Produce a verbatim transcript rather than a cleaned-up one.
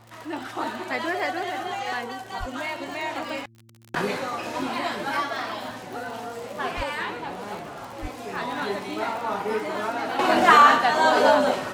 ถ่ายด้วยถ่ายด้วยถ่ายด้วยคุณแม่คุณแม่เราไปถ่ายถ่ายถ่าย